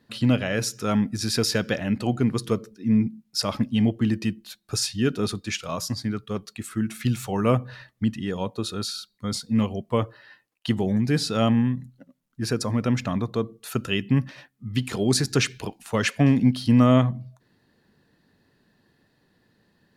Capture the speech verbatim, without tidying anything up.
China reist, ähm, ist es ja sehr beeindruckend, was dort in Sachen E-Mobilität passiert. Also die Straßen sind ja dort gefühlt viel voller mit E-Autos, als man es in Europa gewohnt ist. Ähm, ihr seid auch mit einem Standort dort vertreten. Wie groß ist der Sp- Vorsprung in China